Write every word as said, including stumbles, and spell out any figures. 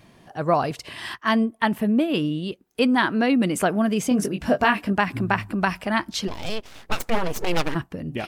arrived. And and for me, in that moment, it's like one of these things that we put back and back and back and back, and actually, let's be honest, may never happen. Yeah.